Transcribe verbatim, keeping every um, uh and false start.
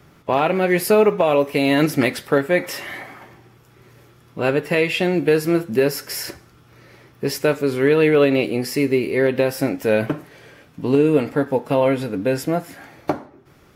Bottom of your soda bottle cans, Mix Perfect. Levitation, bismuth discs. This stuff is really, really neat. You can see the iridescent uh, blue and purple colors of the bismuth.